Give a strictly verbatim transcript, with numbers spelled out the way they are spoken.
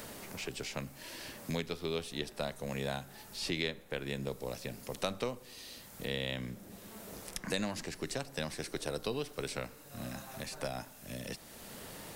Los hechos son muy tozudos y esta comunidad sigue perdiendo población. Por tanto, eh, tenemos que escuchar, tenemos que escuchar a todos, por eso eh, esta... Eh,